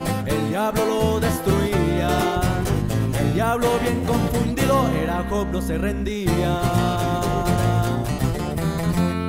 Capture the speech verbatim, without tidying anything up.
el diablo lo destruía. El diablo bien confundido era Job, no se rendía.